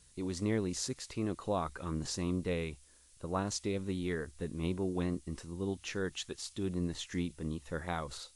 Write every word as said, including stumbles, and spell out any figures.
It was nearly sixteen o'clock on the same day, the last day of the year, that Mabel went into the little church that stood in the street beneath her house.